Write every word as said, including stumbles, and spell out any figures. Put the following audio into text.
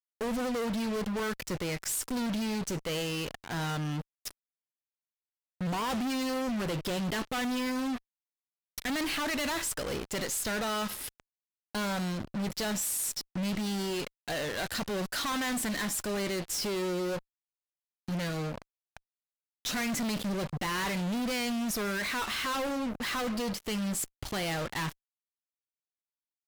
overload you with work? Did they exclude you? Did they um, mob you? Were they ganged up on you? And then how did it escalate? Did it start off um, with just maybe a, a couple of comments and escalated to, you know, trying to make you look bad in meetings? Or how how how did things play out after?